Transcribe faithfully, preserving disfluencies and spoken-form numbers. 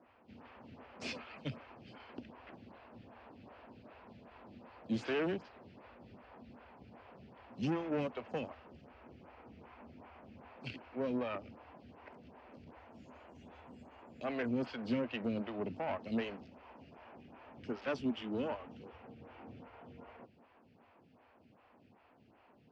You serious? You don't want the point. Well, uh, I mean, what's a junkie gonna do with a park? I mean, because that's what you are.